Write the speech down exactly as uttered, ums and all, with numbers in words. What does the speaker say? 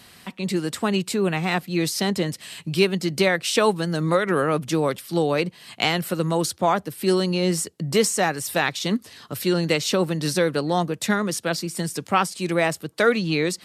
To the twenty-two and a half year sentence given to Derek Chauvin, the murderer of George Floyd. And for the most part, the feeling is dissatisfaction, a feeling that Chauvin deserved a longer term, especially since the prosecutor asked for thirty years